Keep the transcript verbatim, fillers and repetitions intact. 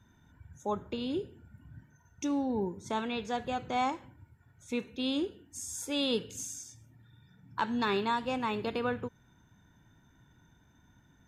Forty two, seven eight ज़ार क्या होता है फिफ्टी सिक्स। अब नाइन आ गया, नाइन का टेबल टू